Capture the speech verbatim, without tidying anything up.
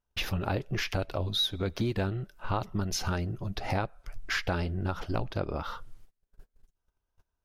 Von Altenstadt aus über Gedern, Hartmannshain und Herbstein nach Lauterbach.